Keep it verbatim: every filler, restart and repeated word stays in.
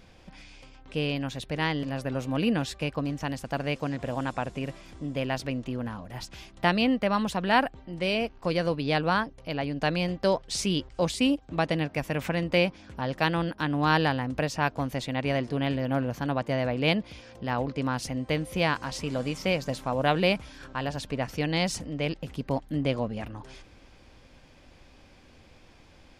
que nos espera en las de Los Molinos, que comienzan esta tarde con el pregón a partir de las veintiuna horas. También te vamos a hablar de Collado Villalba. El ayuntamiento sí o sí va a tener que hacer frente al canon anual a la empresa concesionaria del túnel Leonor Lozano Batea de Bailén. La última sentencia así lo dice, es desfavorable a las aspiraciones del equipo de gobierno.